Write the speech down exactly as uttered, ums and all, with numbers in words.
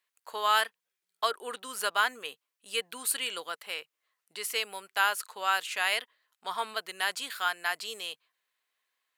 کھوار اور اردو زبان میں یہ دوسری لغت ہے جسے ممتاز کھوار شاعر محمد ناجی خان ناجی نے